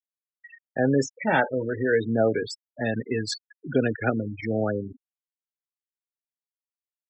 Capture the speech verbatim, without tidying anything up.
And this cat over here is noticed and is going to come and join